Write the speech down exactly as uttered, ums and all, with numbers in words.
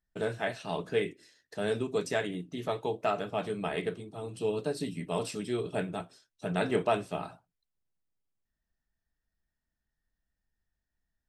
可能还好，可以，可能如果家里地方够大的话，就买一个乒乓桌，但是羽毛球就很难很难有办法。